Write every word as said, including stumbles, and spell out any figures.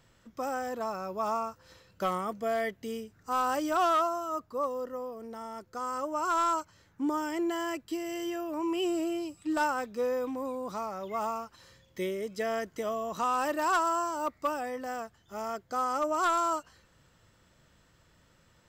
परवा काबटी आयो कोरोना कावा मन के युमी लाग मुहावा तेज त्योहारा पड़ कावा